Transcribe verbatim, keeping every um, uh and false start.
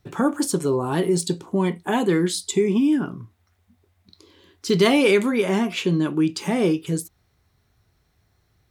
The purpose of the light is to point others to Him. Today, every action that we take has